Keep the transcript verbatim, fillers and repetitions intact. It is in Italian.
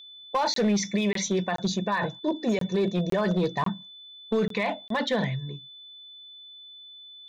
Possono iscriversi e partecipare tutti gli atleti di ogni età, purché maggiorenni.